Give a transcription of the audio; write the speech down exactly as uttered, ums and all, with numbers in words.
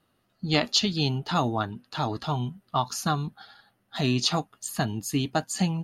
若出現頭暈、頭痛、噁心、氣促、神志不清